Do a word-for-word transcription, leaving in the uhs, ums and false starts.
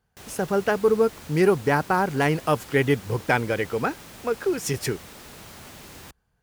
सफलतापूर्वक मेरो व्यापार लाइन अफ क्रेडिट भुक्तान गरेकोमा म खुसी छु।